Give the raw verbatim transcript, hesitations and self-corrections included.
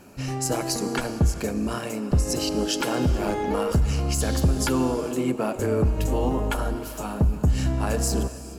Sagst du ganz gemein, dass ich nur Standard mach? Ich sag's mal so, lieber irgendwo anfangen, als nur